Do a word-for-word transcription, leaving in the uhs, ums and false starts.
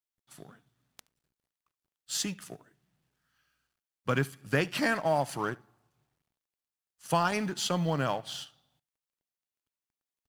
for it. Seek for it. But if they can't offer it, find someone else